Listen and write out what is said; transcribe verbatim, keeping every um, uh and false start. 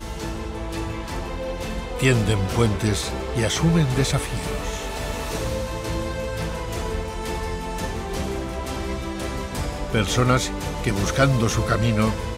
Tienden puentes y asumen desafíos. Personas que, buscando su camino,